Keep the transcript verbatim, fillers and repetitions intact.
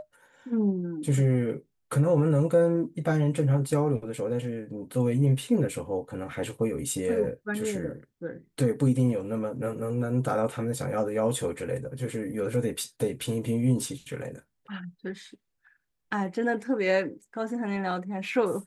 就嗯是可能我们能跟一般人正常交流的时候，但是你作为应聘的时候，可能还是会有一会有些，就专业的，是对，对，不一定有那么能能能达到他们想要的要求之类的，就是有的时候得拼得拼一拼运气之类的。啊，确实。哎，真的特别高兴和您聊天，受